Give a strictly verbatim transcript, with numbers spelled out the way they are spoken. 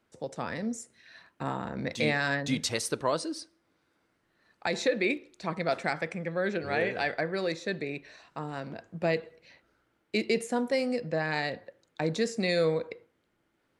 multiple times. Um, do, you, and do you test the prices? I should be talking about traffic and conversion, right? Yeah. I, I really should be. Um, but it, it's something that I just knew